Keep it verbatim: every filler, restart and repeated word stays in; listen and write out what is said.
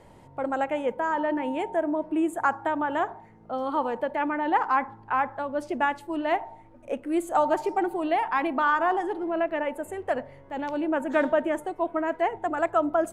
पण मला काही येता आलं नाही आहे, तर मग प्लीज आत्ता मला हवं आहे. तर त्या म्हणाल्या आठ आठ ऑगस्टची बॅच फुल आहे, एकवीस ऑगस्टची पण फुल आहे आणि बाराला जर तुम्हाला करायचं असेल तर त्यांना बोली माझं गणपती असतं कोकणात आहे, तर मला कंपल्सरी